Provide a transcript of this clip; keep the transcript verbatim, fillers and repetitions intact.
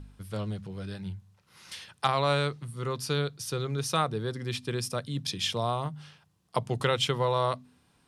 velmi povedený. Ale v roce sedmdesát devět, když čtyři sta í přišla a pokračovala